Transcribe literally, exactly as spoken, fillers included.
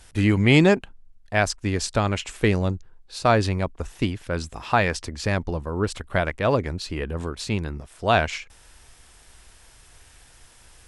"Do you mean it?" asked the astonished Phelan, sizing up the thief as the highest example of aristocratic elegance he had ever seen in the flesh.